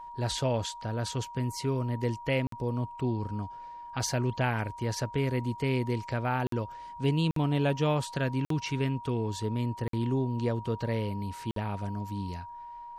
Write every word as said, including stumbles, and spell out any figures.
la sosta, la sospensione del tempo notturno. A salutarti, a sapere di te e del cavallo, venimmo nella giostra di luci ventose, mentre i lunghi autotreni filavano via.